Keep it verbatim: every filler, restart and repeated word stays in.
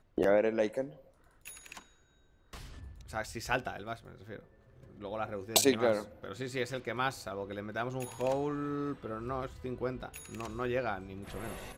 ¿Y a ver el Lycan? O sea, si salta el Bash, me refiero. Luego las reducciones. Sí, claro. Pero sí, sí, es el que más, salvo que le metamos un hole, pero no, es cincuenta. No, no llega, ni mucho menos.